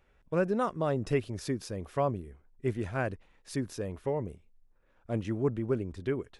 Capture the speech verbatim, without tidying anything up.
Well, I did not mind taking soothsaying from you, if you had soothsaying for me, and you would be willing to do it.